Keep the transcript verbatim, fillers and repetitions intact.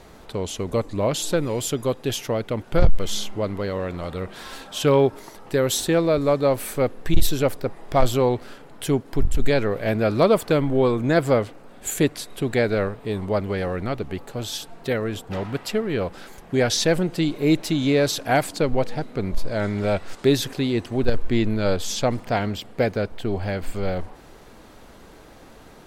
also got lost and also got destroyed on purpose one way or another. So there are still a lot of uh, pieces of the puzzle to put together, and a lot of them will never fit together in one way or another because there is no material. We are seventy, eighty years after what happened, and uh, basically it would have been uh, sometimes better to have uh,